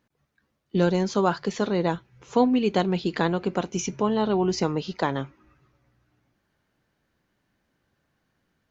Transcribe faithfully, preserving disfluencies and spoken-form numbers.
Lorenzo Vázquez Herrera fue un militar mexicano que participó en la Revolución mexicana.